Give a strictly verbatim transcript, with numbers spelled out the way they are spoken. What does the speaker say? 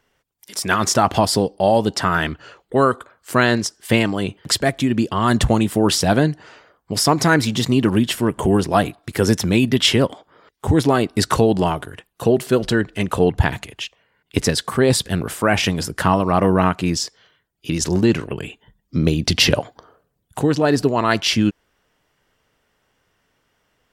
It's nonstop hustle all the time. Work, friends, family, expect you to be on twenty-four seven. Well, sometimes you just need to reach for a Coors Light because it's made to chill. Coors Light is cold lagered, cold filtered, and cold packaged. It's as crisp and refreshing as the Colorado Rockies. It is literally made to chill. Coors Light is the one I choose.